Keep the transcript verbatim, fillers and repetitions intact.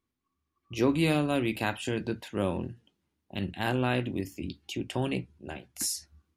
Jogaila recaptured the throne and allied with the Teutonic Knights.